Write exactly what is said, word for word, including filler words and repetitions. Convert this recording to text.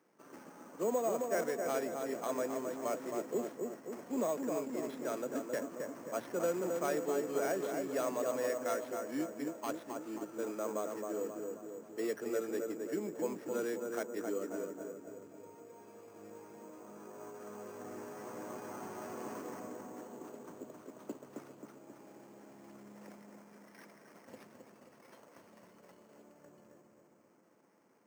Romalı asker ve tarihçi Amanius Marcellinus, Hun halkının gelişini anlatırken, başkalarının sahip olduğu her şeyi yağmalamaya karşı büyük bir açlık duyduklarından bahsediyordu ve yakınlarındaki tüm komşuları katlediyordu.